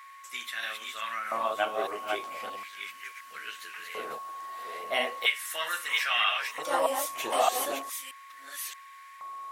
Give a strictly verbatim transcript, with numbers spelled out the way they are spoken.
details on it. Oh, number of injections. What is it? And it followed the child.